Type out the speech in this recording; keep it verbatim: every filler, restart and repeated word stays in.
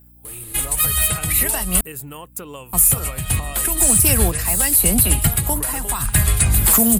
石板民四，中共介入台湾选举公开化。中